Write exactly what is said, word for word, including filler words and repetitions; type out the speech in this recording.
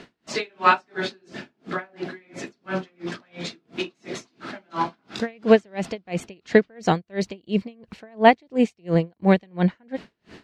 State of Alaska versus Bradley Griggs. It's one J twenty-two eight sixty criminal. Griggs was arrested by state troopers on Thursday evening for allegedly stealing more than one hundred